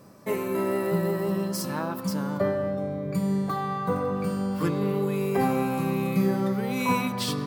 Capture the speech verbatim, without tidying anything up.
is half done when we reach